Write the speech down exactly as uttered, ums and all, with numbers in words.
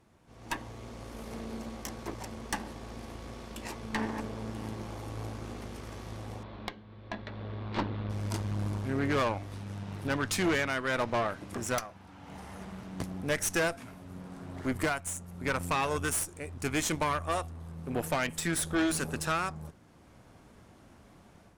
Here we go. Number two anti-rattle bar is out. Next step, we've got we got to follow this division bar up, and we'll find two screws at the top.